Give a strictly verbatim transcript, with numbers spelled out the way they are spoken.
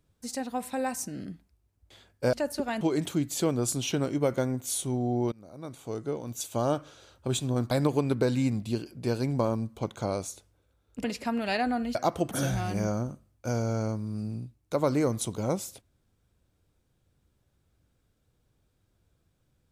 sich darauf verlassen. Äh, dazu rein. Pro Intuition, das ist ein schöner Übergang zu einer anderen Folge. Und zwar habe ich einen neuen Eine Runde Berlin, die, der Ringbahn-Podcast. Und ich kam nur leider noch nicht. Apropos, zu hören. Ja, ähm, da war Leon zu Gast.